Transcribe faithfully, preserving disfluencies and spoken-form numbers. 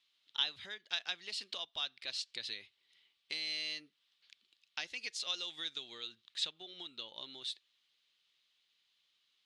I've heard, I, I've listened to a podcast kasi, and I think it's all over the world. Sa buong mundo, almost